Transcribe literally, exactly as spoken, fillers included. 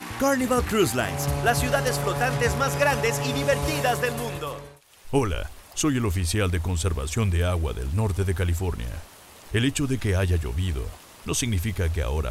Carnival Cruise Lines, las ciudades flotantes más grandes y divertidas del mundo. Hola, soy el oficial de conservación de agua del norte de California. El hecho de que haya llovido no significa que ahora